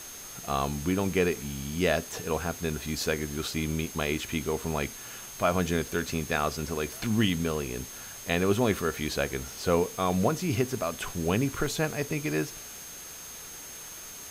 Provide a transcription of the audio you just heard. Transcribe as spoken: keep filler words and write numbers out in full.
Um, we don't get it yet. It'll happen in a few seconds. You'll see me, my H P go from like five hundred thirteen thousand to like three million. And it was only for a few seconds. So um, once he hits about twenty percent, I think it is,